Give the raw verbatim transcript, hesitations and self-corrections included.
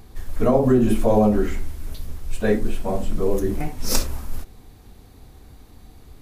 But all bridges fall under state responsibility. Okay.